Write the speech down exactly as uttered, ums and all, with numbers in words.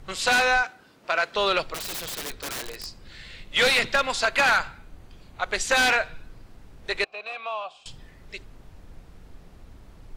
Gonzaga para todos los procesos electorales. Y hoy estamos acá, a pesar de que tenemos